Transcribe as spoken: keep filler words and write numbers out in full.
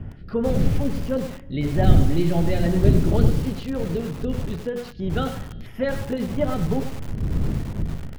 Comment fonctionnent les armes légendaires, la nouvelle grosse feature de Dofus Touch qui va faire plaisir à beaucoup.